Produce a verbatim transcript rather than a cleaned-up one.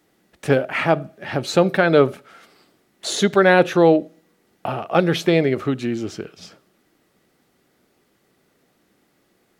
to have, have some kind of supernatural uh, understanding of who Jesus is.